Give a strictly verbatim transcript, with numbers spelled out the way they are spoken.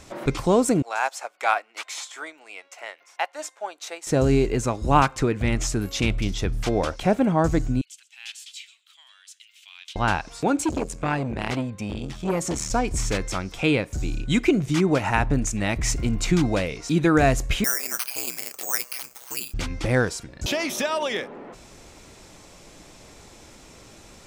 The closing laps have gotten extremely intense. At this point, Chase Elliott is a lock to advance to the championship four. Kevin Harvick needs to pass two cars in five laps. Once he gets by Matty D, he has his sights set on K F B. You can view what happens next in two ways, either as pure entertainment or a complete embarrassment. Chase Elliott